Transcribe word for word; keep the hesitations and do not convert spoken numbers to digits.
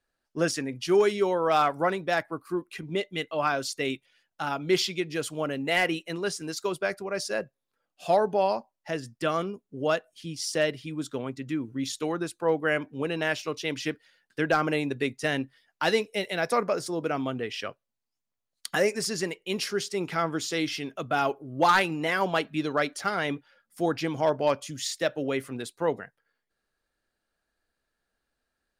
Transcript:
listen, enjoy your uh, running back recruit commitment, Ohio State. Uh, Michigan just won a natty. And listen, this goes back to what I said. Harbaugh has done what he said he was going to do. Restore this program, win a national championship. They're dominating the Big Ten. I think, and, and I talked about this a little bit on Monday's show. I think this is an interesting conversation about why now might be the right time for Jim Harbaugh to step away from this program.